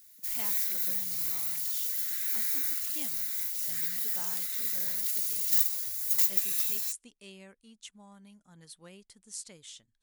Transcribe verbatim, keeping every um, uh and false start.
Past Laburnum Lodge, I think of him saying goodbye to her at the gate as he takes the air each morning on his way to the station.